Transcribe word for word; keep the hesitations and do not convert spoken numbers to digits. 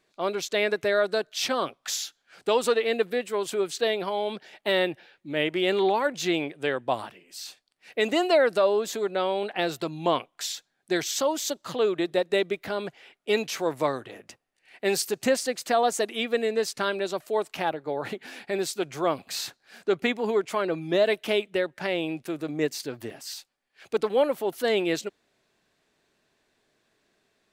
Understand that there are the chunks. Those are the individuals who are staying home and maybe enlarging their bodies. And then there are those who are known as the monks. They're so secluded that they become introverted. And statistics tell us that even in this time, there's a fourth category, and it's the drunks, the people who are trying to medicate their pain through the midst of this. But the wonderful thing is,